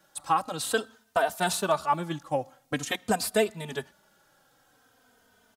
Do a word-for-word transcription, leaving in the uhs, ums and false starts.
partnerne selv, der fastsætter rammevilkår, men du skal ikke blande staten ind i det.